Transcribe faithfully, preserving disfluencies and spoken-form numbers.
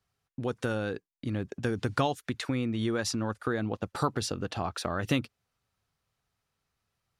what the you know the the gulf between the U S and North Korea and what the purpose of the talks are. I think